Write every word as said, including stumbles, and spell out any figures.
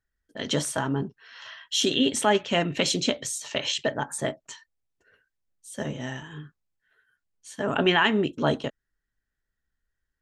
just salmon. She eats like um, fish and chips fish, but that's it. So, yeah. So, I mean, I'm like